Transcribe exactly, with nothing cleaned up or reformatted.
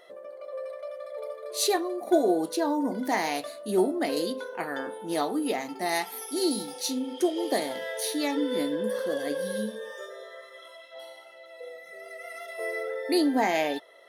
相互交融在优美而渺远的易经中的天人合一。另外，